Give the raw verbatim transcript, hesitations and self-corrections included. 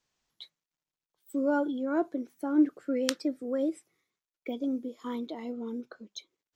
throughout Europe and found creative ways of getting behind Iron Curtain.